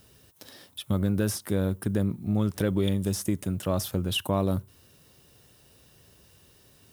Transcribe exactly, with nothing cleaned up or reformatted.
Și mă gândesc că cât de mult trebuie investit într-o astfel de școală.